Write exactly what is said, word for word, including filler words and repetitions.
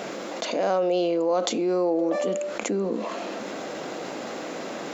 Tell me what you would do.